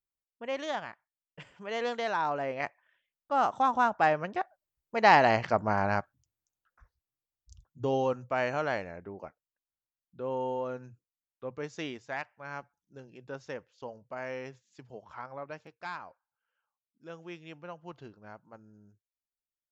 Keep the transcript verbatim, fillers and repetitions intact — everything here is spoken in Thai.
ไม่ได้เรื่องอะ ไม่ได้เรื่องได้ราว อะไรอย่างเงี้ย ก็ขว้าง ๆ ไปมันก็ไม่ได้อะไรกลับมานะครับ โดนไปเท่าไรเนี่ย ดูก่อน โดน โดนไป สี่ แซ็กนะครับ หนึ่ง intercept ส่งไป สิบหก ครั้ง รับได้แค่ เก้า เรื่องวิ่งนี่ไม่ต้องพูดถึงนะครับ มัน